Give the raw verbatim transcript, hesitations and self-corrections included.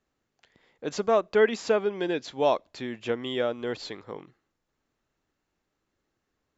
It's about thirty-seven minutes' walk to Jamiyah Nursing Home.